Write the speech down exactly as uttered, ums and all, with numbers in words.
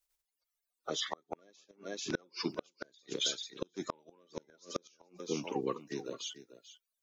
Es reconeixen deu subespècies, tot i que algunes d'aquestes són controvertides.